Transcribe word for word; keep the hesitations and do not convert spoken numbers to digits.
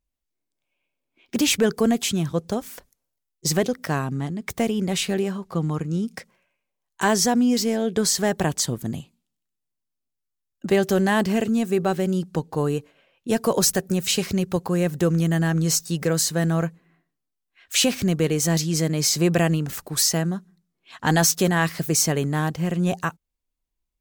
Když byl konečně hotov, zvedl kámen, který našel jeho komorník, a zamířil do své pracovny. Byl to nádherně vybavený pokoj, jako ostatně všechny pokoje v domě na náměstí Grosvenor. Všechny byly zařízeny s vybraným vkusem a na stěnách visely nádherně a